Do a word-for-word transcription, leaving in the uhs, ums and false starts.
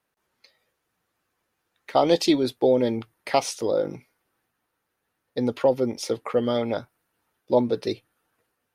Carniti was born in Castellone, in the province of Cremona, Lombardy.